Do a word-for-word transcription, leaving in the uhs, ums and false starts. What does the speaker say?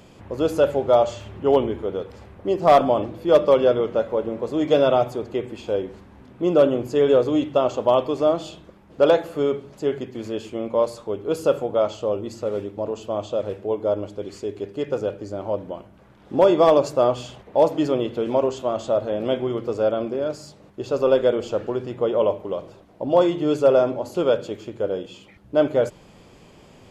Az összefogás jól működött. Mindhárman fiatal jelöltek vagyunk, az új generációt képviseljük. Mindannyiunk célja az újítás, a változás, de legfőbb célkitűzésünk az, hogy összefogással visszavegyük Marosvásárhely polgármesteri székét kétezer-tizenhatban. A mai választás azt bizonyítja, hogy Marosvásárhelyen megújult az er em dé es, és ez a legerősebb politikai alakulat. A mai győzelem a szövetség sikere is. Nem kell